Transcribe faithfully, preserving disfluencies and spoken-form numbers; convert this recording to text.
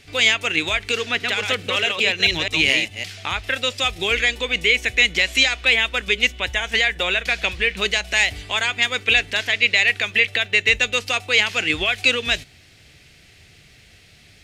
आपको यहाँ पर रिवार्ड के रूप में चार सौ डॉलर की अर्निंग होती है। आफ्टर दोस्तों आप गोल्ड रैंक को भी देख सकते हैं। जैसे ही आपका यहाँ पर बिजनेस पचास हजार डॉलर का कंप्लीट हो जाता है और आप यहाँ पर प्लस दस आईडी डायरेक्ट कंप्लीट कर देते हैं, तब दोस्तों आपको यहाँ पर रिवार्ड के रूप में